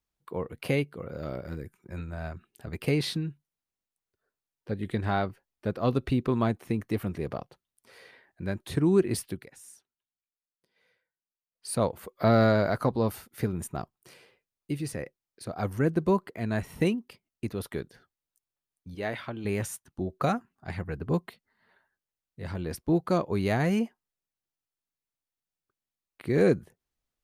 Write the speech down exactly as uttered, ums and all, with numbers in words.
or a cake or uh, in uh, a vacation that you can have that other people might think differently about. And then tror is to guess. So uh, a couple of fill-ins now. If you say, so I've read the book and I think it was good. Jeg har lest boka. I have read the book. Jeg har lest boka, og jeg... Good.